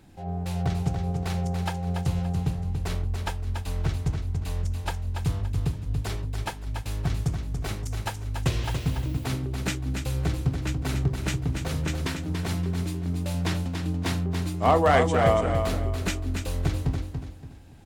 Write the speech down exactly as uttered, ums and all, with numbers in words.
All right, All right y'all. y'all.